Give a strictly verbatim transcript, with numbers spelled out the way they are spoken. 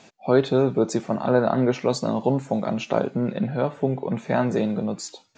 Heute wird sie von allen angeschlossenen Rundfunkanstalten in Hörfunk und Fernsehen genutzt.